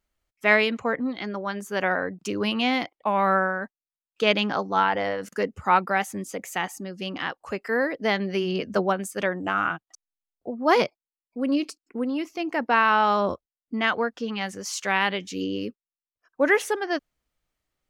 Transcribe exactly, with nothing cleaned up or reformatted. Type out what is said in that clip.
very important, and the ones that are doing it are getting a lot of good progress and success moving up quicker than the the ones that are not. What when you when you think about networking as a strategy, what are some of the